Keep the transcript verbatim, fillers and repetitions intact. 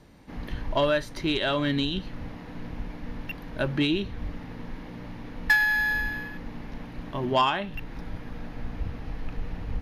O S T O N E, a B, a Y,